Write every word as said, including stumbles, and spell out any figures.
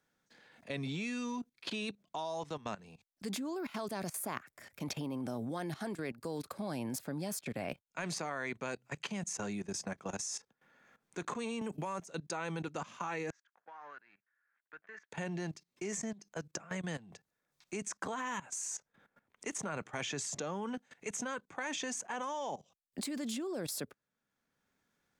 And you keep all the money. The jeweler held out a sack containing the one hundred gold coins from yesterday. I'm sorry, but I can't sell you this necklace. The queen wants a diamond of the highest quality, but this pendant isn't a diamond. It's glass. It's not a precious stone. It's not precious at all. To the jeweler's surprise,